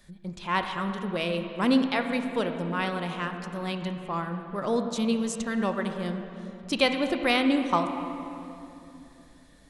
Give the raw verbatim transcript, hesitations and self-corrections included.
And Tad hounded away, running every foot of the mile and a half to the Langdon farm, where old Ginny was turned over to him, together with a brand new halt.